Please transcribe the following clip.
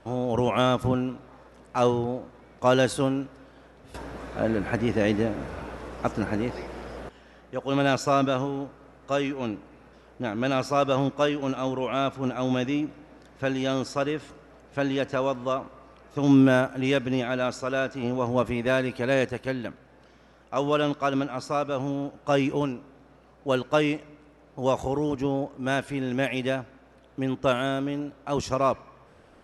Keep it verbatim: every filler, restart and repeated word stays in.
رعاف أو قلس. الحديث عيد عطنا الحديث. يقول من أصابه قيء نعم من أصابه قيء أو رعاف أو مذي فلينصرف فليتوضأ ثم ليبني على صلاته وهو في ذلك لا يتكلم. أولا قال من أصابه قيء، والقيء هو خروج ما في المعدة من طعام أو شراب،